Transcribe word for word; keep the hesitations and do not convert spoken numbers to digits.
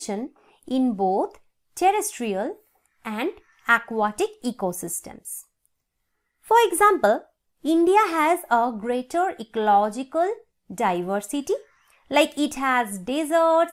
function in both terrestrial and aquatic ecosystems. For example, India has a greater ecological diversity, like it has deserts,